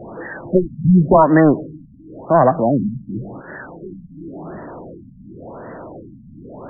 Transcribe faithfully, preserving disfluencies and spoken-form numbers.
You've got me. Oh, that's wrong.